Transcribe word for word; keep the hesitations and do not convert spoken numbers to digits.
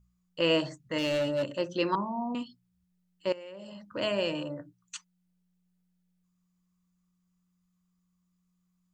Este, el clima es, eh,